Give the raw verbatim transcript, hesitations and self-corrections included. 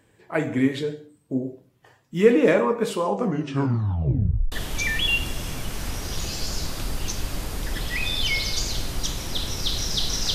A igreja o... E ele era uma pessoa altamente...